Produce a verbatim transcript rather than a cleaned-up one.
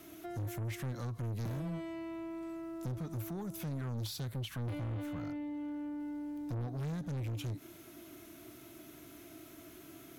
and first string open again. Then put the fourth finger on the second string third fret. Then what will happen is you'll take